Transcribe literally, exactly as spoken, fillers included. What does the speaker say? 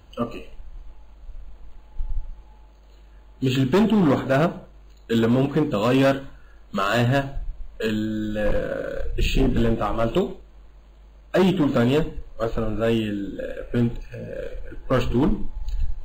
اوكي، مش البين تول لوحدها اللي ممكن تغير معاها الشيب اللي انت عملته. اي تول تانية مثلا زي البين البرش تول